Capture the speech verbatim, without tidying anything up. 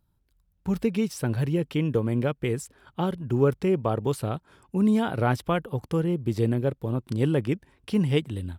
ᱯᱚᱨᱛᱩᱜᱤᱡ ᱥᱟᱸᱜᱷᱟᱨᱤᱭᱟᱹ ᱠᱤᱱ ᱰᱳᱢᱤᱝᱜᱳ ᱯᱮᱥ ᱟᱨ ᱰᱩᱣᱟᱨᱛᱮ ᱵᱟᱨᱵᱳᱥᱟ ᱩᱱᱤᱭᱟᱜ ᱨᱟᱡᱽᱯᱟᱴ ᱚᱠᱛᱚ ᱨᱮ ᱵᱤᱡᱚᱭᱱᱚᱜᱚᱨ ᱯᱚᱱᱚᱛ ᱧᱮᱞ ᱞᱟᱹᱜᱤᱫ ᱠᱤᱱ ᱦᱮᱡ ᱞᱮᱱᱟ ᱾